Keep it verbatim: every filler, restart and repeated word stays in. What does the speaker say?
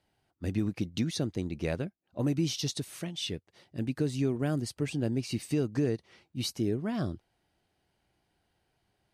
Maybe we could do something together. Or maybe it's just a friendship. And because you're around this person that makes you feel good, you stay around.